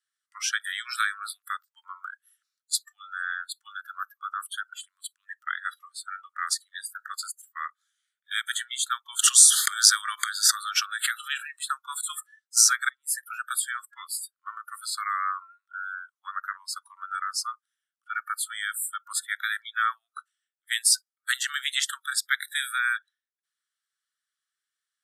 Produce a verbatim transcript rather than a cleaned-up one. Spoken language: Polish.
proszenia już dają rezultaty, bo mamy wspólne, wspólne tematy badawcze, myślimy o wspólnych projektach z profesorem Dobrowskim, więc ten proces trwa. Będziemy mieć naukowców z Europy, ze Stanów Zjednoczonych, jak również będziemy mieć naukowców z zagranicy, którzy pracują w Polsce. Mamy profesora Juana Carlosa Colmenarasa, który pracuje w Polskiej Akademii Nauk, więc będziemy widzieć tą perspektywę